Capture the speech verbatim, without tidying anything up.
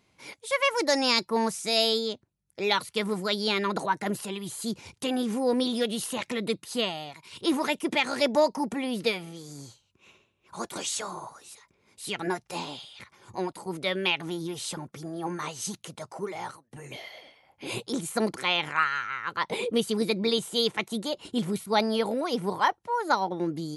Je vais vous donner un conseil. Lorsque vous voyez un endroit comme celui-ci, tenez-vous au milieu du cercle de pierre et vous récupérerez beaucoup plus de vie. Autre chose, sur nos terres, on trouve de merveilleux champignons magiques de couleur bleue. Ils sont très rares, mais si vous êtes blessé et fatigué, ils vous soigneront et vous reposeront bien.